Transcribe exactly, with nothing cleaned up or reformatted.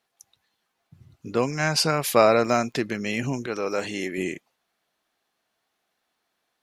ދޮން އައިސާ ފާރަލާން ތިބި މީހުންގެ ލޮލަ ހީވީ